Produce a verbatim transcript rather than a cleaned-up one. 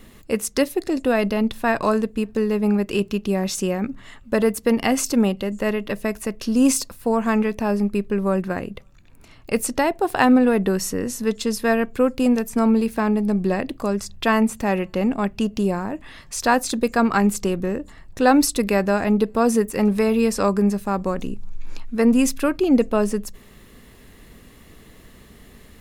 It's difficult to identify all the people living with A T T R C M, but it's been estimated that it affects at least four hundred thousand people worldwide. It's a type of amyloidosis, which is where a protein that's normally found in the blood, called transthyretin or T T R, starts to become unstable, clumps together, and deposits in various organs of our body. When these protein deposits